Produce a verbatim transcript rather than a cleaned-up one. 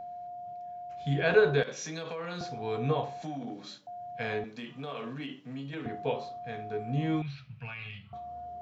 He added that Singaporeans were not fools and did not read media reports and the news blindly.